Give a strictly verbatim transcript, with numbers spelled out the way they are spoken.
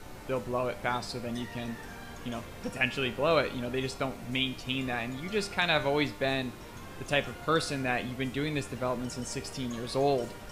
they'll blow it faster than you can, you know, potentially blow it. You know, they just don't maintain that. And you just kind of have always been the type of person that you've been doing this development since sixteen years old.